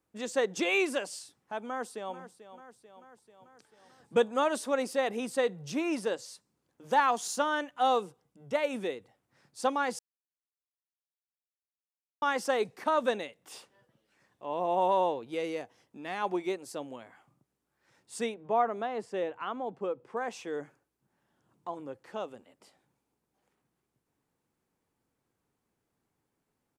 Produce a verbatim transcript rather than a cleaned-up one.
just said, Jesus, have mercy on me. But notice what he said. He said, Jesus, thou son of David. Somebody, somebody say, covenant. Oh, yeah, yeah. Now we're getting somewhere. See, Bartimaeus said, I'm going to put pressure on the covenant.